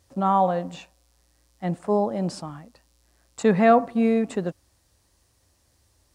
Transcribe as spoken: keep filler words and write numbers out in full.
knowledge, and full insight to help you to the